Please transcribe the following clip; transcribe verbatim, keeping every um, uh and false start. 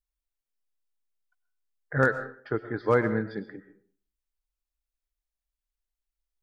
Eric took his vitamins and continued.